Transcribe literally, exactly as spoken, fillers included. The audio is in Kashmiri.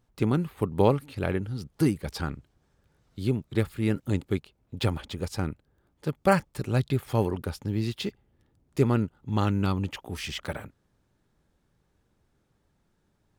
تمن فٹ بال کھلاڑین ہٕنٛز دٕے گژھان یم ریفرین أنٛدۍ پٔکۍ جمع چھ گژھان تہٕ پرٛیتھ لٹہ فاؤل گژھنہٕ وز چھ تمن مانناونٕچ کوشش کران۔